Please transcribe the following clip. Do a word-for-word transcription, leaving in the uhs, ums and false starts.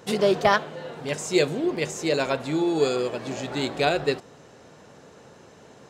Judaïka. Merci à vous, merci à la radio, euh, Radio Judaïka d'être